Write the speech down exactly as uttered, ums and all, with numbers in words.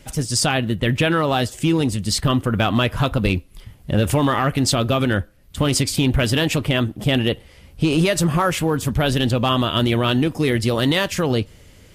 has decided that their generalized feelings of discomfort about Mike Huckabee, the former Arkansas governor, twenty sixteen presidential cam- candidate, he, he had some harsh words for President Obama on the Iran nuclear deal. And naturally,